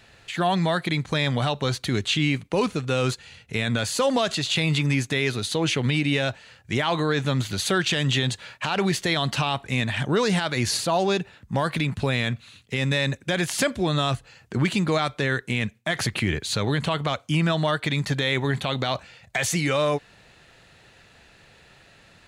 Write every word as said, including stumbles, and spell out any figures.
Strong marketing plan will help us to achieve both of those. And uh, so much is changing these days with social media, the algorithms, the search engines. How do we stay on top and really have a solid marketing plan? And then that it's simple enough that we can go out there and execute it. So we're going to talk about email marketing today. We're going to talk about S E O.